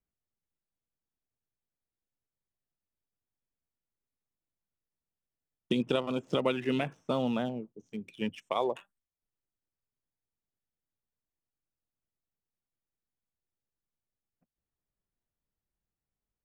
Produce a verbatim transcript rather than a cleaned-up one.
Você entrava nesse trabalho de imersão, né? Assim que a gente fala.